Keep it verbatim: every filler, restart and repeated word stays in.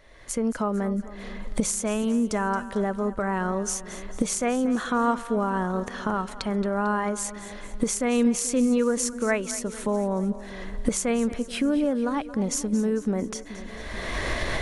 in common, the same dark level brows, the same half-wild, half-tender eyes, the same sinuous grace of form, the same peculiar lightness of movement,